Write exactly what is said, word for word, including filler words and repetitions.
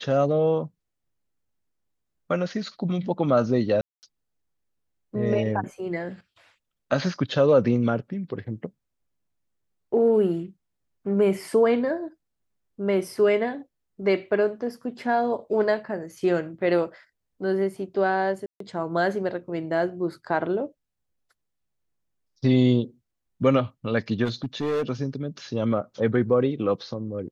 escuchado, bueno, sí es como un poco más de jazz. Me Eh, fascina. ¿Has escuchado a Dean Martin, por ejemplo? Uy, me suena, me suena. De pronto he escuchado una canción, pero no sé si tú has escuchado más y me recomiendas buscarlo. Sí, bueno, la que yo escuché recientemente se llama Everybody Loves Somebody.